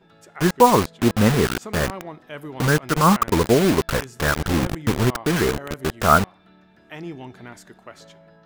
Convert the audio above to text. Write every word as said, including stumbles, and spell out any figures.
This was, in many respects, the most remarkable of all the post-Naval Tools that we experienced at this time. Anyone can ask a question.